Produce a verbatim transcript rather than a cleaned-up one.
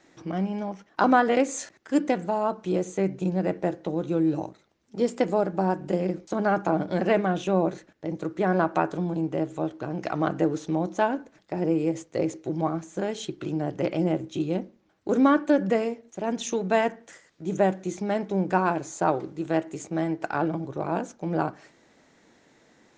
Rachmaninov, am ales câteva piese din repertoriul lor. Este vorba de sonata în re major pentru pian la patru mâini de Wolfgang Amadeus Mozart, care este spumoasă și plină de energie, urmată de Franz Schubert, Divertisment ungar sau Divertisment à l'hongroise, cum l-a